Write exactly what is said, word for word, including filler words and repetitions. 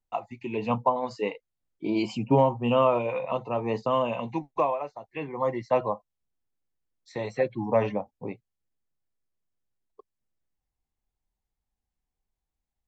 vu que les gens pensent, et, et surtout en venant, euh, en traversant. En tout cas, voilà, ça traite vraiment de ça, quoi. C'est cet ouvrage-là, oui.